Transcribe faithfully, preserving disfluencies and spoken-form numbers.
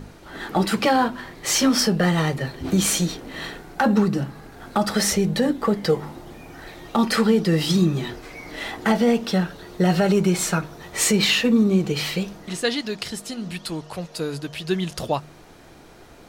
En tout cas, si on se balade ici, à Boudes, entre ces deux coteaux, entourés de vignes, avec la vallée des Saints, ces cheminées des fées. Il s'agit de Christine Buteau, conteuse depuis deux mille trois.